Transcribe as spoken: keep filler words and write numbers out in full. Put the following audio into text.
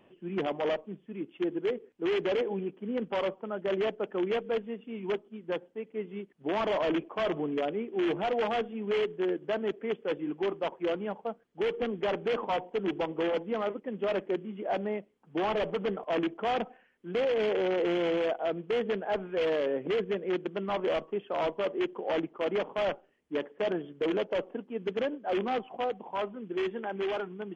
سووری هەموڵاتی سووری چێ دەبێت لەوەی دەرێ و یەکینین پاراستنا گەلیات بەکەویە بەجێژی وەکی دەستپێکێژی بوان را ئالیکار بوونیانی و هەروەهاژی وێ دەمێ پێشتاژی لەگۆر داخوایانیان خۆ گوتن گەربێ خواستن و بەنگەوازی ئەمە بکن جارێکە دیژی ئەمێ بوان را ببن ئالیکار لێ بێزن ئەv هێزن ێ دبن ناوی ئارتێشە ئازاد ێ کە ئالیکاریە خۆ یەکسەر دەولەتا تورکیە دەگرن ئەو ناز خۆ دخوازن دبێژن ئەمێ وەرن